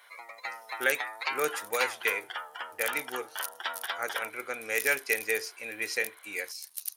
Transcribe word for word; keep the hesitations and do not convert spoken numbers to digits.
Like Loch Boys Dale, Dalybor has undergone major changes in recent years.